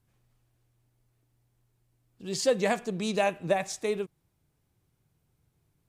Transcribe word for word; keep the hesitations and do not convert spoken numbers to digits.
He said you have to be that, that state of